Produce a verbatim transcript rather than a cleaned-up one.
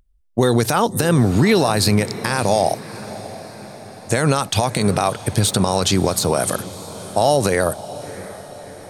where without them realizing it at all, they're not talking about epistemology whatsoever. All they are